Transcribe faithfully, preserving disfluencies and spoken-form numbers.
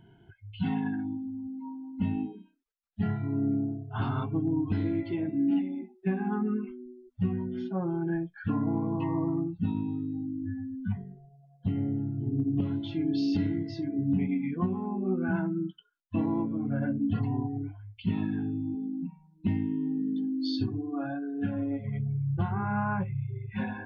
I will wake and lay down, find it cold, but you sing to me over and over and over again. So I lay my head